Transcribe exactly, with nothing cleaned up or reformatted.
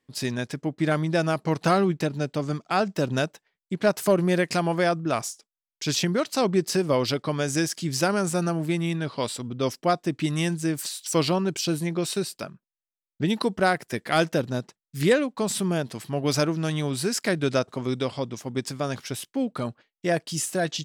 typu Piramida na portalu internetowym Alternet i platformie reklamowej AdBlast. Przedsiębiorca obiecywał rzekome zyski w zamian za namówienie innych osób do wpłaty pieniędzy w stworzony przez niego system. W wyniku praktyk Alternet wielu konsumentów mogło zarówno nie uzyskać dodatkowych dochodów obiecywanych przez spółkę, jak i stracić